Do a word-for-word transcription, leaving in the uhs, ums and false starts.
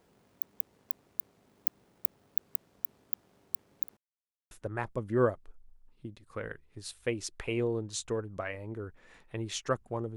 The map of Europe, he declared, his face pale and distorted by anger, and he struck one of